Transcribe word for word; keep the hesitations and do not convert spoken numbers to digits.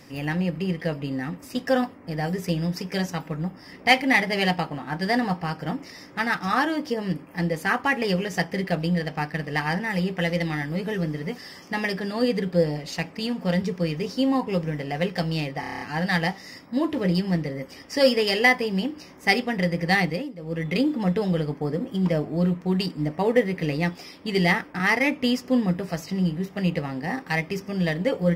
எல்லாமே எப்படி இருக்குது அப்படின்னா சீக்கிரம் ஏதாவது செய்யணும், சீக்கிரம் சாப்பிடணும், டக்குன்னு அடுத்த வேலை பார்க்கணும், அதுதான் நம்ம பார்க்குறோம். ஆனால் ஆரோக்கியம் அந்த சாப்பாட்டில் எவ்வளோ சத்து இருக்குது அப்படிங்கிறத பார்க்கறதில்ல. அதனாலேயே பலவிதமான நோய்கள் வந்துடுது. நம்மளுக்கு நோய் எதிர்ப்பு சக்தியும் குறைஞ்சு போயிடுது, ஹீமோகுளோபினோட லெவல் கம்மியாயிடுது, அதனால மூட்டு வலியும் வந்துடுது. ஸோ இதை எல்லாத்தையுமே சரி பண்ணுறதுக்கு தான் இது. இந்த ஒரு ட்ரிங்க் மட்டும் உங்களுக்கு போதும். இந்த ஒரு பொடி, இந்த பவுடர் இருக்கு இல்லையா, இதில் அரை டீஸ்பூன் மட்டும் ஃபர்ஸ்ட் நீங்கள் யூஸ் பண்ணிட்டு வாங்க. அரை டீஸ்பூன்லேருந்து ஒரு